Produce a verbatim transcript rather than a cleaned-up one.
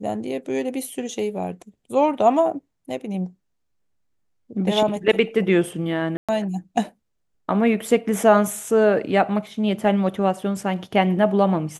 falan diye böyle bir sürü şey vardı. Zordu ama ne bileyim Bir devam şekilde etmek. bitti diyorsun yani. Aynen. Ama yüksek lisansı yapmak için yeterli motivasyonu sanki kendine bulamamışsın.